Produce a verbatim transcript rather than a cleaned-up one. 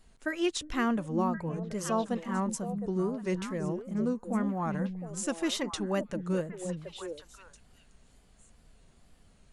For each pound of logwood, dissolve an ounce of blue vitriol in lukewarm water, sufficient to wet the goods.